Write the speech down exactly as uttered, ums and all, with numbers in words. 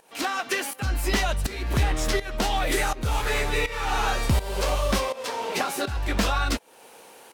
Klar distanziert, die Brettspielboys, wir haben dominiert. Kassel hat gebrannt.